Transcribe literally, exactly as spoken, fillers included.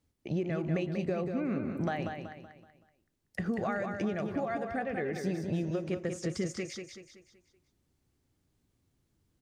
you know, make you go, hmm, like, who are, you know, who are the predators? You, you look at the statistics.